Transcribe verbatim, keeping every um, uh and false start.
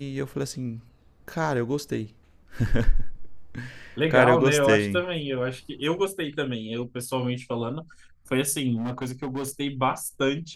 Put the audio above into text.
e eu falei assim, cara, eu gostei. Cara, eu Legal, né? Eu acho gostei. também. Eu acho que eu gostei também. Eu, pessoalmente falando, foi assim, uma coisa que eu gostei bastante.